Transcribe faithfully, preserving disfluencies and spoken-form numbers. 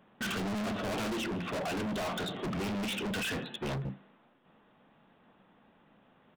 dringend erforderlich und vor allem darf das Problem nicht unterschätzt werden.